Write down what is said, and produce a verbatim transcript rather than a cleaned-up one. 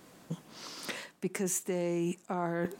because they are